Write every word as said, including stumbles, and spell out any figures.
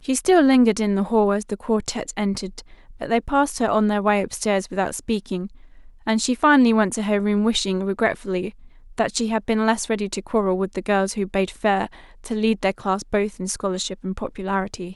She still lingered in the hall as the quartet entered, but they passed her on their way upstairs without speaking, and she finally went to her room wishing, regretfully, that she had been less ready to quarrel with the girls who bade fair to lead their class both in scholarship and popularity.